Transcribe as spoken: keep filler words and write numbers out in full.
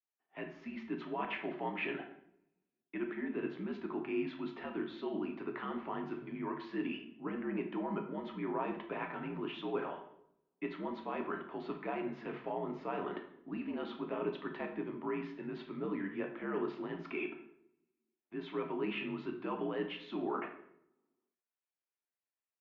had ceased its watchful function. It appeared that its mystical gaze was tethered solely to the confines of New York City, rendering it dormant once we arrived back on English soil. Its once vibrant pulse of guidance had fallen silent, leaving us without its protective embrace in this familiar yet perilous landscape. This revelation was a double-edged sword.